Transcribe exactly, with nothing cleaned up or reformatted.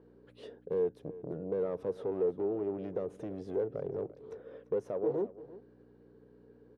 Euh, tu mets l'emphase sur le logo ou l'identité visuelle, par exemple. Je veux savoir, mm-hmm.